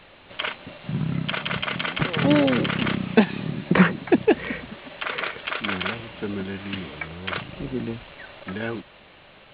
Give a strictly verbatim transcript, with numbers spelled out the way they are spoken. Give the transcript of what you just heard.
Nna tsemelediwa. Ebile.